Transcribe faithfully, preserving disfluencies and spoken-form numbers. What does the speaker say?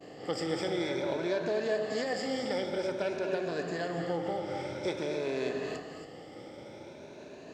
Conciliación obligatoria, y allí las empresas están tratando de estirar un poco este,